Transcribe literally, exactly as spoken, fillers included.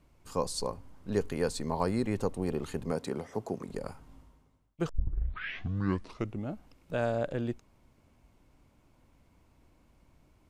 خاصة لقياس معايير تطوير الخدمات الحكومية. خدمة اللي